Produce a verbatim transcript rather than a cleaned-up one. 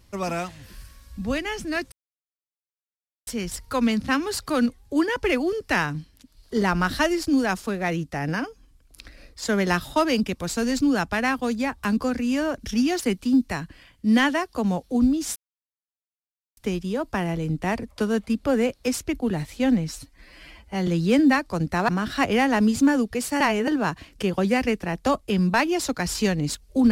Bárbara. Buenas noches. Comenzamos con una pregunta. ¿La maja desnuda fue gaditana? Sobre la joven que posó desnuda para Goya han corrido ríos de tinta. Nada como un misterio para alentar todo tipo de especulaciones. La leyenda contaba que Maja era la misma duquesa de Alba que Goya retrató en varias ocasiones. Una